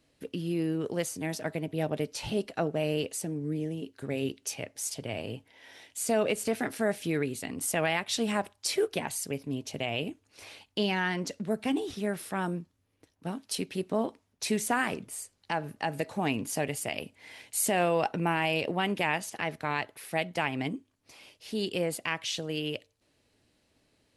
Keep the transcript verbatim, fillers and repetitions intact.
you listeners are going to be able to take away some really great tips today. So it's different for a few reasons. So I actually have two guests with me today, and we're going to hear from, well, two people, two sides of, of the coin, so to say. So my one guest, I've got Fred Diamond. He is actually